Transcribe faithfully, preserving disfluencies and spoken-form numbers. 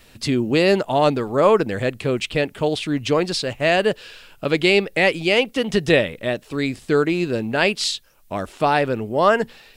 to win on the road, and their head coach Kent Kolsrud joins us ahead of a game at Yankton today at three thirty. The Knights are five and one,